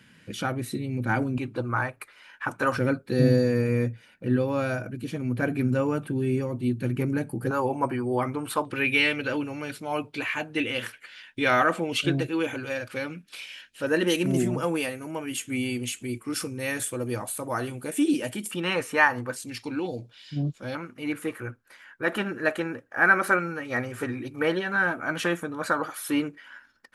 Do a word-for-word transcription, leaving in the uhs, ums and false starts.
الشعب الصيني متعاون جدا معاك. حتى لو شغلت مم. آه، اللي هو ابلكيشن المترجم دوت ويقعد يترجم لك وكده، وهم بيبقوا عندهم صبر جامد قوي ان هم يسمعوا لك لحد الاخر، يعرفوا مشكلتك مم. ايه ويحلوها لك، فاهم؟ فده اللي بيعجبني فيهم مم. قوي، يعني ان هم مش بي مش بيكروشوا الناس ولا بيعصبوا عليهم كده. في اكيد في ناس يعني، بس مش كلهم، مم. فاهم؟ هي دي الفكره. لكن لكن انا مثلا يعني في الاجمالي انا انا شايف ان مثلا اروح الصين